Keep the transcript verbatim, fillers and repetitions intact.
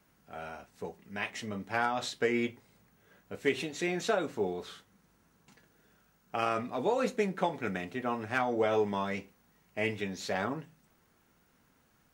uh, for maximum power, speed, efficiency and so forth. Um, I've always been complimented on how well my engines sound.